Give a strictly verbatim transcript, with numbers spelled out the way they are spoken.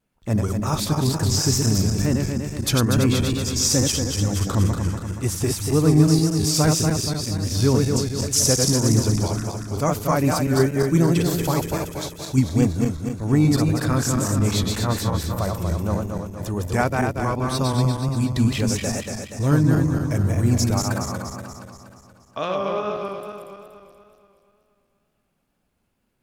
And if an obstacle is consistently appended, determination is essential in overcoming them. It's this willingness, decisiveness, and resilience that sets Marines apart. With our fighting spirit, we don't just fight battles, we win. Marines are the constant our nation counts on to fight the unknown. Through adaptive problem solving, we do just that. Learn more at marines dot com. Uh...